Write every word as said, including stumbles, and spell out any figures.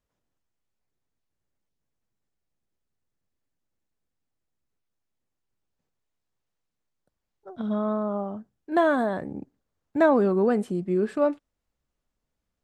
哦，那那我有个问题，比如说，